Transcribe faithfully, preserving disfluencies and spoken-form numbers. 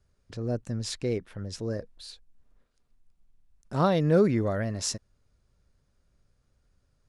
to let them escape from his lips. "I know you are innocent."